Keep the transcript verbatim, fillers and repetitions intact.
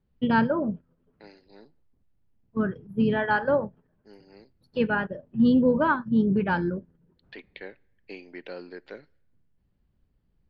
डालो हम्म। और जीरा डालो। हम्म। उसके बाद हींग होगा, हींग भी डाल लो। ठीक है, हींग भी डाल देता है।